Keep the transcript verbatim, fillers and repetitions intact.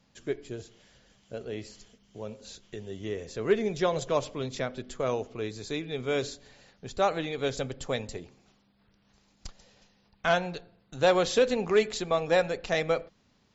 Scriptures at least once in the year. So reading in John's Gospel in chapter twelve, please, this evening in verse, we'll start reading at verse number twenty. And there were certain Greeks among them that came up